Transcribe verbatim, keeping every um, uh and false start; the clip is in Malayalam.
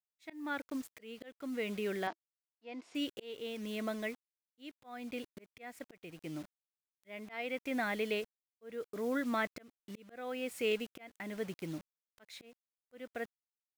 പുരുഷന്മാർക്കും സ്ത്രീകൾക്കും വേണ്ടിയുള്ള എൻ സി എ എ നിയമങ്ങൾ ഈ പോയിന്റിൽ വ്യത്യാസപ്പെട്ടിരിക്കുന്നു. രണ്ടായിരത്തി നാലിലെ ഒരു റൂൾ മാറ്റം ലിബറോയെ സേവിക്കാൻ അനുവദിക്കുന്നു, പക്ഷേ ഒരു